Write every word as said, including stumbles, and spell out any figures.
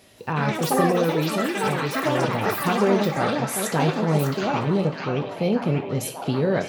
Uh, for similar reasons, I just worry about coverage, about the stifling climate of groupthink and this fear of